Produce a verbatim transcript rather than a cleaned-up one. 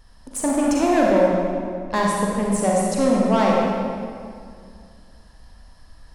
Something terrible? Asked the princess, turning white.